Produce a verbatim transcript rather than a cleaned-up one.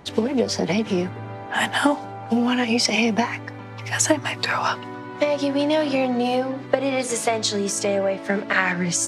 It's gorgeous. I hate you. I know. Well, why don't you say hey back? Because I might throw up. Maggie, we know you're new, but it is essential you stay away from Iris.